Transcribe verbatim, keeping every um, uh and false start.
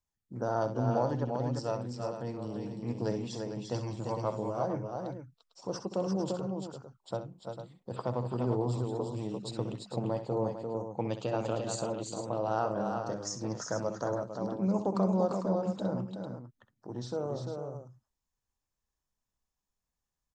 da, do modo de aprendizado que eu aprendi inglês em termos de vocabulário foi escutando música, sabe? Eu ficava curioso sobre, sobre como é que eu, como é que era a tradição de tal palavra, o que é que significava tal, tal. Meu vocabulário foi aumentando. Por isso,